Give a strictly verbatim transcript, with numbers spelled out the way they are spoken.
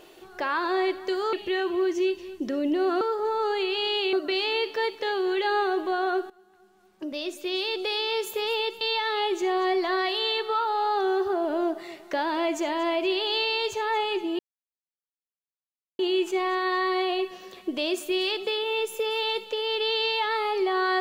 का तो प्रभु जी दोनों होए बेकत उड़ाब देशे देशे जलाइब काजारे झरी जाए देशे देशे तेरे आला